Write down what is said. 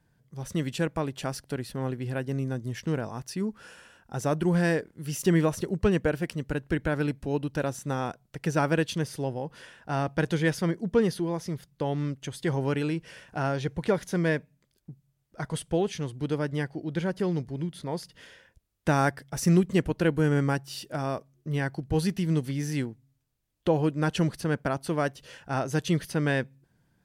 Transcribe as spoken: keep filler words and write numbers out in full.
vlastne vyčerpali čas, ktorý sme mali vyhradený na dnešnú reláciu. A za druhé, vy ste mi vlastne úplne perfektne predpripravili pôdu teraz na také záverečné slovo, a pretože ja s vami úplne súhlasím v tom, čo ste hovorili, a že pokiaľ chceme ako spoločnosť budovať nejakú udržateľnú budúcnosť, tak asi nutne potrebujeme mať a, nejakú pozitívnu víziu toho, na čom chceme pracovať a za čím chceme